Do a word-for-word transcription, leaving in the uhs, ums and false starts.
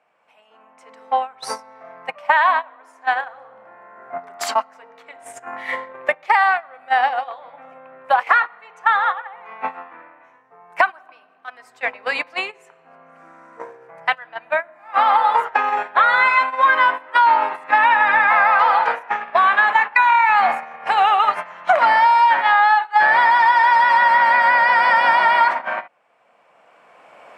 Painted horse, the carousel, the chocolate kiss, the caramel, the happy time. Come with me on this journey, will you please? And remember, girls, I am one of those girls, one of the girls who's one of them.